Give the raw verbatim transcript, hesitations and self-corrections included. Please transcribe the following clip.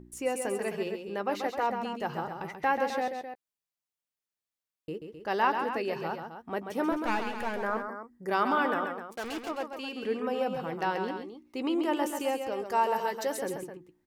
स्य सङ्ग्रहे नवशताब्दीतः अष्टादश कलाकृतयः मध्यमकालिकानां ग्रामाणां समीपवर्ती मृण्मय भाण्डानि तिमिङ्गलस्य कङ्कालः च सन्ति।